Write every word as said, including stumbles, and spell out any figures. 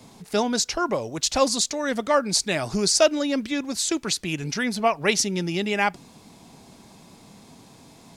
film is Turbo, which tells the story of a garden snail who is suddenly imbued with super speed and dreams about racing in the Indianapolis